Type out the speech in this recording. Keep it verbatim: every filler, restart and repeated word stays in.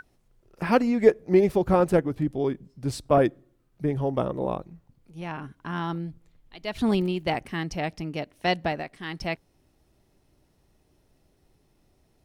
how do you get meaningful contact with people despite being homebound a lot? Yeah, um, I definitely need that contact and get fed by that contact.